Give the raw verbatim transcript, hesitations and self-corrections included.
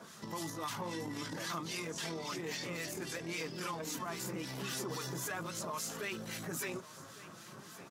Rosa home, I'm airborne, heir to the air throne. Take heed to what this avatar state, cause ain't